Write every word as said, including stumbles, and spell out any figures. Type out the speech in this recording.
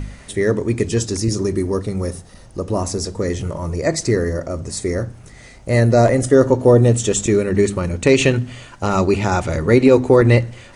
sphere, but we could just as easily be working with Laplace's equation on the exterior of the sphere. And uh, in spherical coordinates, just to introduce my notation, uh, we have a radial coordinate,